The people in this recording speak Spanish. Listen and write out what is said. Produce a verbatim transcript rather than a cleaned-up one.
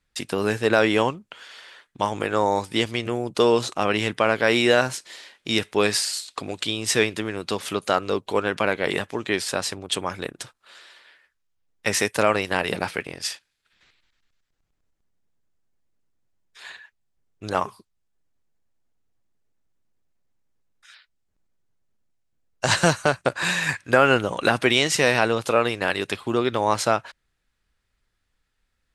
Cito desde el avión, más o menos diez minutos, abrís el paracaídas y después como quince veinte minutos flotando con el paracaídas porque se hace mucho más lento. Es extraordinaria la experiencia. No. No, no, no. La experiencia es algo extraordinario. Te juro que no vas a